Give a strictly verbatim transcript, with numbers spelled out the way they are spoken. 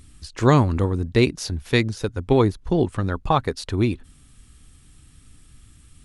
droned over the dates and figs that the boys pulled from their pockets to eat.